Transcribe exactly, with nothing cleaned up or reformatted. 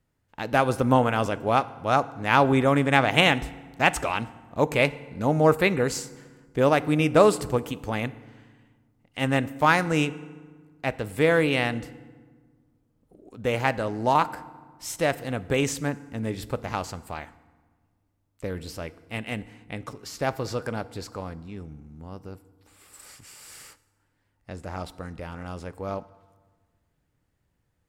That was the moment I was like, well, well, now we don't even have a hand. That's gone. Okay, no more fingers. Feel like we need those to play, keep playing. And then finally, at the very end, they had to lock Steph in a basement, and they just put the house on fire. They were just like, and and and Steph was looking up, just going, "You mother," as the house burned down. And I was like, well,